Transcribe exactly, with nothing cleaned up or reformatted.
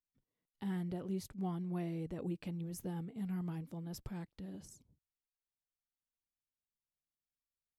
and at least one way that we can use them in our mindfulness practice.